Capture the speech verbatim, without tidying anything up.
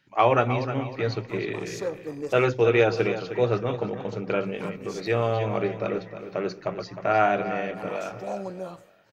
Ahora mismo pienso que tal vez podría hacer otras cosas, ¿no? Como concentrarme en mi profesión, ahorita tal vez, tal vez capacitarme para